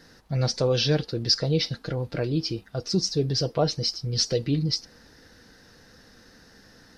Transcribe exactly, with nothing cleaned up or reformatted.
Она стала жертвой бесконечных кровопролитий, отсутствия безопасности, нестабильности.